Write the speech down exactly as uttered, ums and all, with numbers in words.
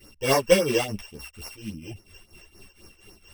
They are very anxious to see you.